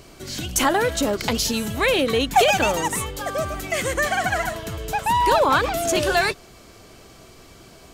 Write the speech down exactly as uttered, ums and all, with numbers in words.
Tell her a joke and she really giggles. Go on, tickle her.